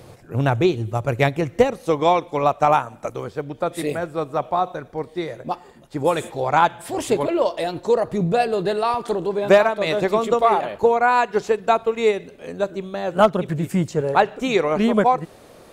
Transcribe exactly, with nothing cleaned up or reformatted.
una belva, perché anche il terzo gol con l'Atalanta, dove si è buttato sì. in mezzo a Zapata e il portiere, ma ci vuole coraggio. Forse vuole... quello è ancora più bello dell'altro, dove è veramente, secondo me, coraggio, si è dato lì, è andato in mezzo. L'altro è più difficile. Al tiro, la sua forza...